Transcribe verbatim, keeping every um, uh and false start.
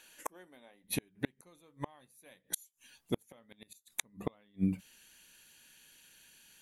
discriminated because of my sex, the feminist complained.